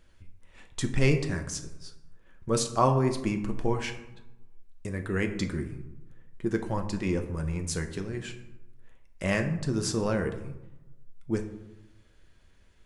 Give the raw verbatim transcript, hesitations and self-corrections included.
To pay taxes must always be proportioned, in a great degree, to the quantity of money in circulation, and to the celerity with